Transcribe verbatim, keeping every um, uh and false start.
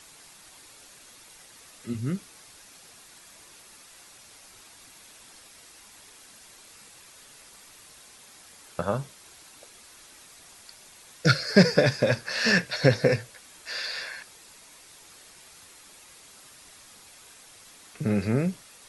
Ujú. Ajá. Ujú.